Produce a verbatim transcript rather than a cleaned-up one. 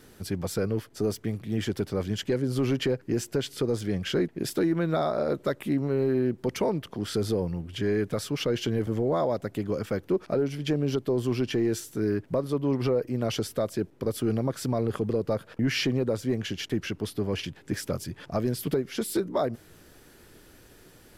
więcej basenów, coraz piękniejsze te trawniczki, a więc zużycie jest też coraz większe. Stoimy na takim początku sezonu, gdzie ta susza jeszcze nie wywołała takiego efektu, ale już widzimy, że to zużycie jest bardzo duże i nasze stacje pracują na maksymalnych obrotach. Już się nie da zwiększyć tej przepustowości tych stacji. A więc tutaj wszyscy dbajmy.